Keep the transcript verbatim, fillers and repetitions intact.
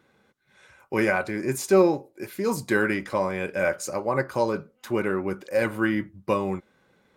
Well, yeah, dude, it's still it feels dirty calling it X. I wanna call it Twitter with every bone